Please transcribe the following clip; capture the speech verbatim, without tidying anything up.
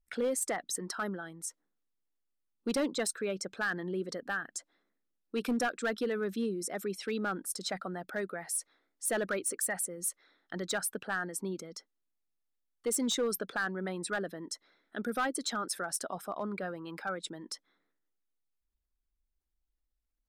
clear steps and timelines. We don't just create a plan and leave it at that. We conduct regular reviews every three months to check on their progress, celebrate successes, and adjust the plan as needed. This ensures the plan remains relevant and provides a chance for us to offer ongoing encouragement.